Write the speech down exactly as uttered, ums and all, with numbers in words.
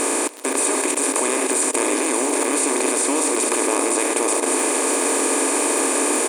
Bezüglich des Projektes Galileo müssen wir die Ressourcen des privaten Sektors